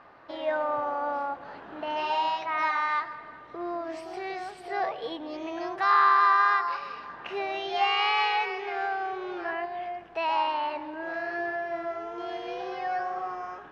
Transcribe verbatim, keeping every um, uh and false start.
내가 웃을 수 있는 건 그의 눈물 때문이요.